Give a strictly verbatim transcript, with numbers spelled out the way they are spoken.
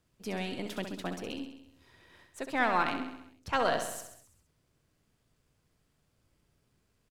doing in twenty twenty? So Caroline, tell us.